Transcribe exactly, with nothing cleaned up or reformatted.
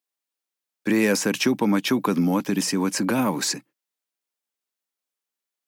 Prieėjęs arčiau pamačiau, kad moteris jau atsigavusi.